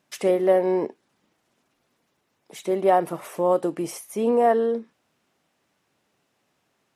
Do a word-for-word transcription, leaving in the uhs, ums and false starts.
Stellen, stell dir einfach vor, du bist Single